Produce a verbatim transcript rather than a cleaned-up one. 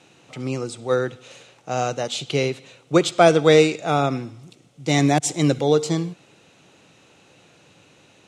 Doctor Mila's word uh, that she gave, which, by the way, um, Dan, that's in the bulletin.